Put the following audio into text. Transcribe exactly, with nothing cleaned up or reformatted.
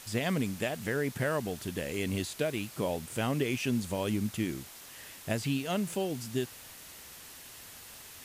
examining that very parable today in his study called Foundations Volume two. As he unfolds this